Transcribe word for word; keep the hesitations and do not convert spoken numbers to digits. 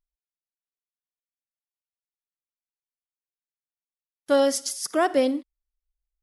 First scrub in